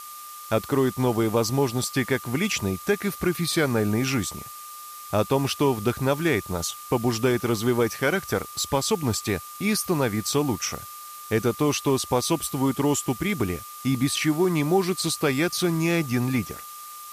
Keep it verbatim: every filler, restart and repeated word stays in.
Откроет новые возможности как в личной, так и в профессиональной жизни. О том, что вдохновляет нас, побуждает развивать характер, способности и становиться лучше. Это то, что способствует росту прибыли и без чего не может состояться ни один лидер.